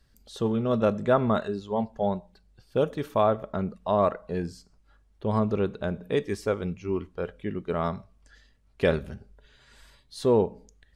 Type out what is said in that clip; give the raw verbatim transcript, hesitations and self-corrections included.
So we know that gamma is one point three five and R is two hundred eighty-seven joule per kilogram Kelvin. So